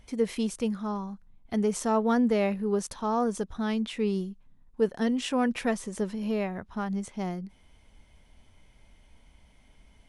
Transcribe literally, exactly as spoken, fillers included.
to the feasting hall, and they saw one there who was tall as a pine tree, with unshorn tresses of hair upon his head.